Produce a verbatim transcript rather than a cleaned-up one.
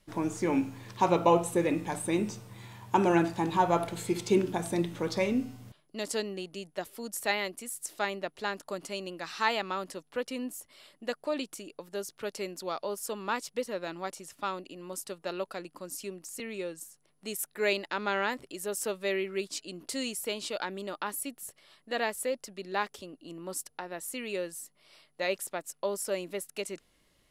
consume have about seven percent. Amaranth can have up to fifteen percent protein. Not only did the food scientists find the plant containing a high amount of proteins, the quality of those proteins were also much better than what is found in most of the locally consumed cereals. This grain amaranth is also very rich in two essential amino acids that are said to be lacking in most other cereals. The experts also investigated